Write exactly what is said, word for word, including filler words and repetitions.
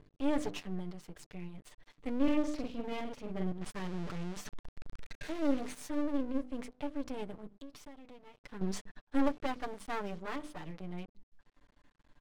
is a tremendous experience. The nearest to humanity that an asylum brings. I'm learning so many new things every day that when each Saturday night comes, I look back on the Sally of last Saturday night.